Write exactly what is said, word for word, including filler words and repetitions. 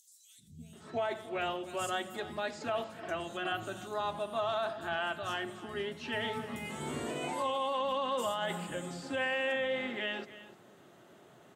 Quite well, but I give myself hell when at the drop of a hat I'm preaching. All I can say is